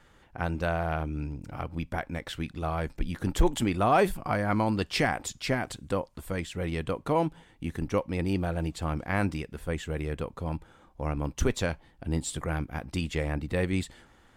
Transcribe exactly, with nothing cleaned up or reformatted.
And um, I'll be back next week live. But you can talk to me live. I am on the chat, chat dot the face radio dot com. You can drop me an email anytime, andy at the face radio dot com. Or I'm on Twitter and Instagram at D J Andy Davies.